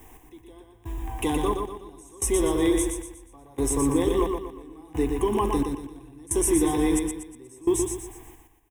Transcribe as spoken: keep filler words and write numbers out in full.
que adoptan las sociedades para resolver los problemas de cómo atender las necesidades de sus